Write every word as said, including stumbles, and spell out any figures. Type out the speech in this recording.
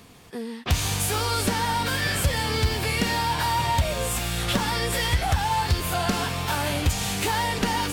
Zusammen sind wir eins, Hand in Hand vereint. Kein Berg